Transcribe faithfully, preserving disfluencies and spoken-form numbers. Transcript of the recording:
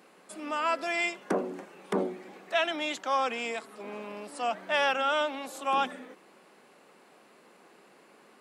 Madri, den mich gerichten, so Herren Streu.